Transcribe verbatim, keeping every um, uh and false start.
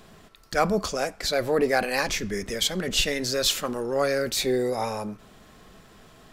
double click, because I've already got an attribute there. So I'm going to change this from Arroyo to um,